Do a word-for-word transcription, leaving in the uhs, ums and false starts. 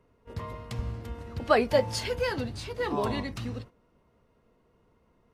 오빠 일단 최대한 우리 최대한 어. 머리를 비우고